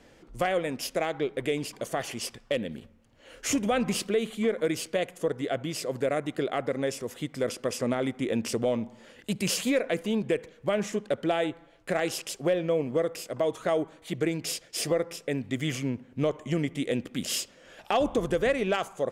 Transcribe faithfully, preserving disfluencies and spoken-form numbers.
violent struggle against a fascist enemy. Should one display here a respect for the abyss of the radical otherness of Hitler's personality and so on, it is here, I think, that one should apply Christ's well-known words about how he brings swords and division, not unity and peace. Out of the very love for